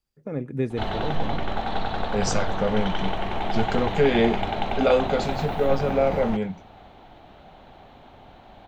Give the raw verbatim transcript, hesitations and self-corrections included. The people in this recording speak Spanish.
en el- desde el colegio, ¿no? Exactamente. Yo creo que la educación siempre va a ser la herramienta.